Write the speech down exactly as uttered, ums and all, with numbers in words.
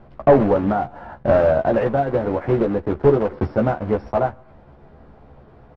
أول ما العبادة الوحيدة التي فرضت في السماء هي الصلاة،